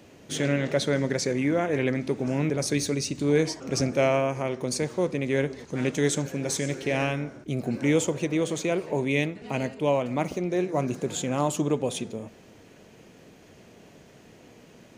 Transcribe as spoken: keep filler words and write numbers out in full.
En el caso de Democracia Viva, el elemento común de las seis solicitudes presentadas al Consejo tiene que ver con el hecho de que son fundaciones que han incumplido su objetivo social o bien han actuado al margen de él o han distorsionado su propósito.